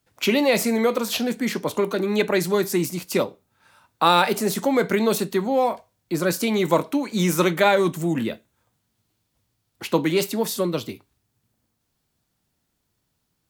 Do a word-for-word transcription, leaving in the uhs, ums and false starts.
Пчелиный и осиный мед разрешены в пищу, поскольку они не производятся из них тел. А эти насекомые приносят его из растений во рту и изрыгают в улья, чтобы есть его в сезон дождей.